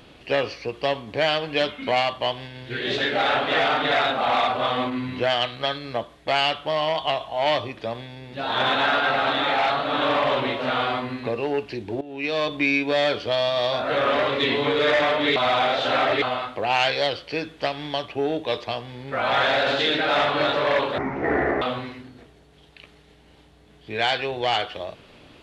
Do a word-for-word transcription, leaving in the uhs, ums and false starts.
तत्सुतभ्यां यत् पापं जानन्न पापो अहितं करोति भूय विवश प्रायश्चित्तं अथो कथम। श्रीराजोवाच